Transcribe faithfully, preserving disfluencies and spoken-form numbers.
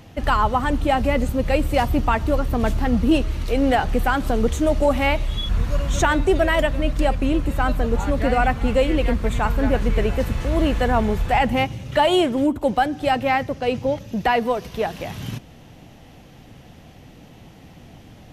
का आह्वान किया गया, जिसमें कई सियासी पार्टियों का समर्थन भी इन किसान संगठनों को है। शांति बनाए रखने की अपील किसान संगठनों के द्वारा की गई, लेकिन प्रशासन भी अपनी तरीके से पूरी तरह मुस्तैद है। कई रूट को बंद किया गया है तो कई को डाइवर्ट किया गया है।